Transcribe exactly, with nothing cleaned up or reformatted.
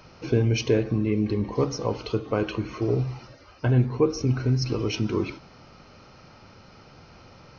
Beide Filme stellten neben dem Kurzauftritt bei Truffaut einen kurzen künstlerischen Durchbruch dar.